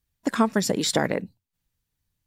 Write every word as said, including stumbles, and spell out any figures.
the conference that you started.